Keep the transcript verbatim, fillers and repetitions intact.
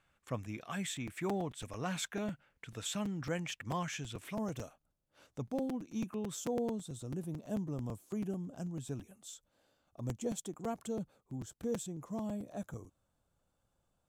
From the icy fjords of Alaska to the sun-drenched marshes of Florida, the bald eagle soars as a living emblem of freedom and resilience, a majestic raptor whose piercing cry echoes